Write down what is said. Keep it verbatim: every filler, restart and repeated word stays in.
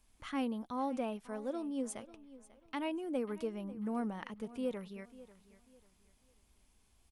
pining all day for a little music, and I knew they were giving Norma at the theater here.